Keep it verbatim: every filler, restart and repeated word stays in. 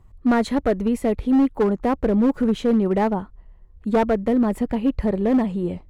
माझ्या पदवीसाठी मी कोणता प्रमुख विषय निवडावा याबद्दल माझं काही ठरलं नाहीये.